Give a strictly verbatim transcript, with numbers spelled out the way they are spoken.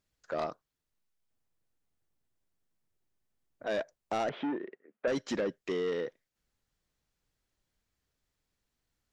か。あ、あ、ひ、大嫌いって、